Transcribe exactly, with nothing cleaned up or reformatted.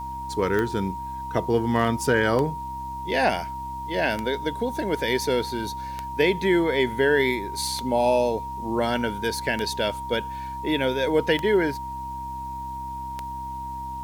sweaters, and a couple of them are on sale. Yeah, yeah, and the, the cool thing with ASOS is they do a very small run of this kind of stuff, but, you know, th- what they do is